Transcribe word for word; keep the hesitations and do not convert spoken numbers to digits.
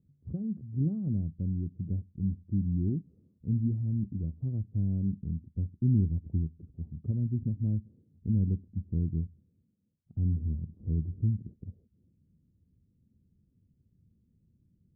Frank Glanert bei mir zu Gast im Studio und wir haben über Fahrradfahren und das Emera-Projekt gesprochen. Kann man sich nochmal in der letzten Folge anhören. Folge fünf ist das.